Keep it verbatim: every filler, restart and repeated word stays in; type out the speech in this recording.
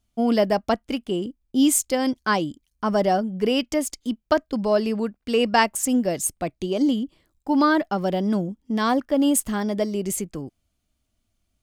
ಮೂಲದ ಪತ್ರಿಕೆ eastern I ಅವರ ಗ್ರೇಟೆಸ್ಟ್ ಇಪ್ಪತ್ತು ಬಾಲಿವುಡ್ ಪ್ಲೇಬ್ಯಾಕ್ ಸಿಂಗರ್ಸ್ ಪಟ್ಟಿಯಲ್ಲಿ ಕುಮಾರ್ ಅವರನ್ನು ನಾಲ್ಕನೇ ಸ್ಥಾನದಲ್ಲಿರಿಸಿತು.